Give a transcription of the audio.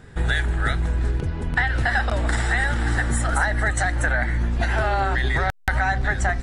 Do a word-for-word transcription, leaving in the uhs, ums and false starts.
Live, Brooke. I know. I'm, I'm so sorry. I protected her. Uh, really? Brooke, I protected